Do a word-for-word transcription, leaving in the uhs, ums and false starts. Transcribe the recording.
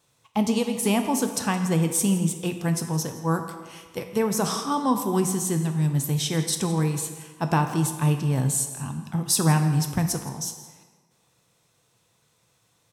And to give examples of times they had seen these eight principles at work, there, there was a hum of voices in the room as they shared stories about these ideas um, surrounding these principles.